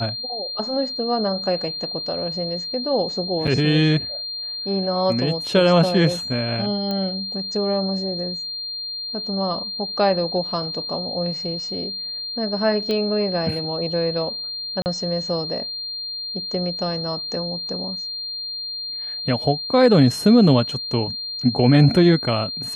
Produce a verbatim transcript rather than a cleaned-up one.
はい。もう、あ、その人は何回か行ったことあるらしいんですけど、すごいおすすめしへえ、て、いいなぁとめっちゃ思って行き羨ましいでたいです。うすね。ん、めっちゃ羨ましいです。あとまあ、北海道ご飯とかも美味しいし、なんかハイキング以外にもいろいろ楽しめそうで、行ってみたいなって思ってます。いや、北海道に住むのはちょっとごめんというか、